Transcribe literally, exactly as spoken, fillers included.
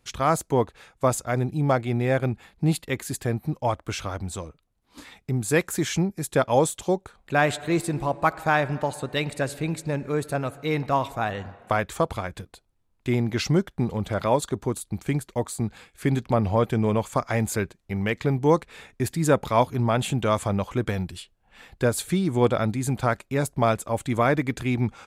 Straßburg, was einen imaginären, nicht existenten Ort beschreiben soll. Im Sächsischen ist der Ausdruck »Gleich kriegst du ein paar Backpfeifen, dass du denkst, dass Pfingsten und Ostern auf einen Tag fallen« weit verbreitet. Den geschmückten und herausgeputzten Pfingstochsen findet man heute nur noch vereinzelt. In Mecklenburg ist dieser Brauch in manchen Dörfern noch lebendig. Das Vieh wurde an diesem Tag erstmals auf die Weide getrieben